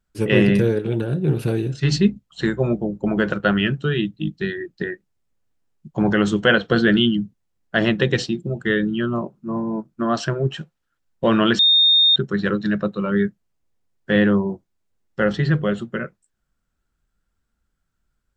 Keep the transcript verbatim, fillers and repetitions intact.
¿Se puede quitar Eh, de la nada? Yo no sabía. sí, sí, sí, como, como, como que tratamiento y, y te, te- como que lo superas pues de niño. Hay gente que sí, como que de niño no, no, no hace mucho o no les y pues ya lo tiene para toda la vida. Pero, pero sí se puede superar.